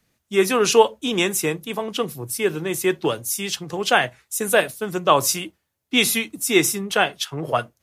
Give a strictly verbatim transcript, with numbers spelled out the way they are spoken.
也就是说，一年前地方政府借的那些短期城投债，现在纷纷到期，必须借新债偿还。